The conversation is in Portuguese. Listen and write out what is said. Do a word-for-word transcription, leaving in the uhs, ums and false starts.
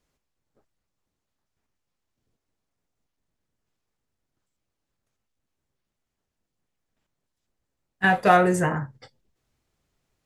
Atualizar.